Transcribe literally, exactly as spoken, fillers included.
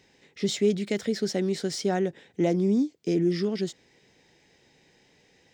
Je suis éducatrice au SAMU social la nuit et le jour, je suis